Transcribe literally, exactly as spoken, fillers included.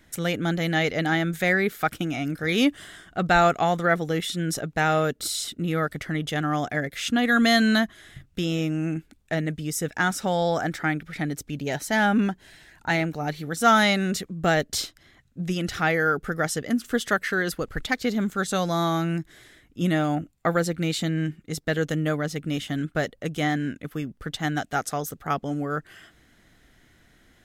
It's late Monday night, and I am very fucking angry about all the revelations about New York Attorney General Eric Schneiderman being an abusive asshole and trying to pretend it's B D S M. I am glad he resigned, but the entire progressive infrastructure is what protected him for so long. You know, a resignation is better than no resignation. But again, if we pretend that that solves the problem, we're